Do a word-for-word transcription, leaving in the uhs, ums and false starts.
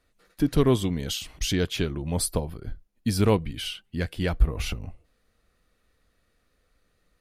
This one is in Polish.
Ty to rozumiesz, przyjacielu mostowy, i zrobisz, jak ja proszę.